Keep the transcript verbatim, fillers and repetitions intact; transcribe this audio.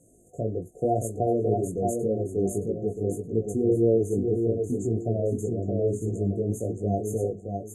kind of cross-pollinating those characters with different materials and different teaching times and emotions and things like that. So